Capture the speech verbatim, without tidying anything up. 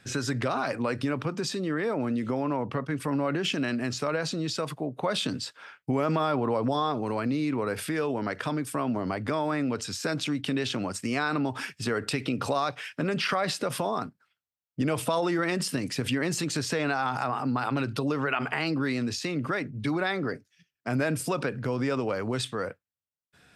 this as a guide, like, you know, put this in your ear when you're going or prepping for an audition, and, and start asking yourself questions. Who am I? What do I want? What do I need? What do I feel? Where am I coming from? Where am I going? What's the sensory condition? What's the animal? Is there a ticking clock? And then try stuff on. You know, follow your instincts. If your instincts are saying, I, I'm, I'm going to deliver it, I'm angry in the scene, great, do it angry. And then flip it, go the other way, whisper it.